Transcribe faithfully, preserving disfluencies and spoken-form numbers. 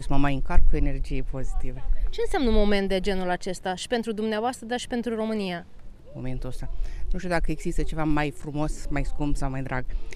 Mă mai încarc cu energie pozitivă. Ce înseamnă un moment de genul acesta și pentru dumneavoastră, dar și pentru România? Momentul ăsta. Nu știu dacă există ceva mai frumos, mai scump sau mai drag.